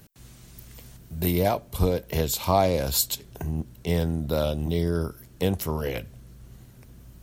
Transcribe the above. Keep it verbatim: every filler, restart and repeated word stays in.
The output is highest in the near infrared.